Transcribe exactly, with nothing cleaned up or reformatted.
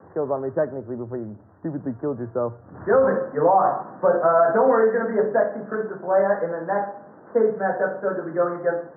skills on me technically before you stupidly killed yourself. Gilman, you lost. But uh, don't worry, you're going to be a sexy Princess Leia in the next Cage Match episode you'll be going against